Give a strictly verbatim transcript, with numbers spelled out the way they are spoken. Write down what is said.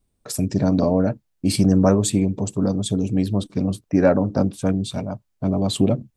que están tirando ahora y sin embargo siguen postulándose los mismos que nos tiraron tantos años a la, a la basura.